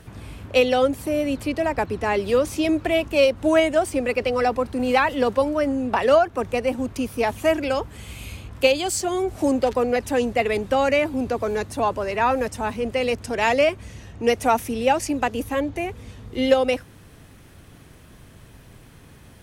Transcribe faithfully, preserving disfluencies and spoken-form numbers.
El once Distrito de la capital. Yo siempre que puedo, siempre que tengo la oportunidad, lo pongo en valor porque es de justicia hacerlo, que ellos son, junto con nuestros interventores, junto con nuestros apoderados, nuestros agentes electorales, nuestros afiliados simpatizantes, lo mejor